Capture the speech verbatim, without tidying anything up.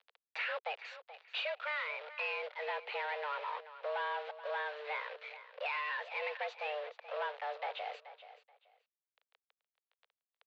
Topics, true crime and the paranormal. Love, love them. Yeah, and the Christines, love those bitches.